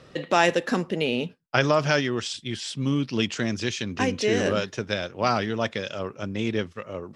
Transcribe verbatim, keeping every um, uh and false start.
by the company. I love how you were you smoothly transitioned into uh, to that. Wow, you're like a, a, a native uh,